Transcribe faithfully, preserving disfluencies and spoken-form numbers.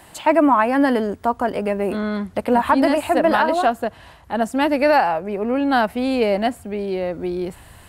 حاجه معينه للطاقه الايجابيه. مم. لكن لو حد بيحب القهوه، معلش انا سمعت كده بيقولوا لنا في ناس بي, بي